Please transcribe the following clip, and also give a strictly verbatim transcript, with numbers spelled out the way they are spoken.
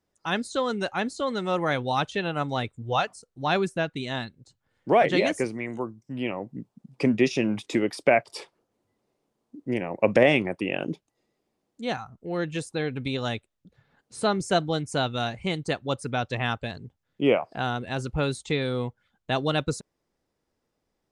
I'm still in the I'm still in the mode where I watch it and I'm like, what? Why was that the end? Right. Which yeah. Because I, I mean, we're you know conditioned to expect you know a bang at the end. Yeah, or just there to be like some semblance of a hint at what's about to happen. Yeah. Um, as opposed to that one episode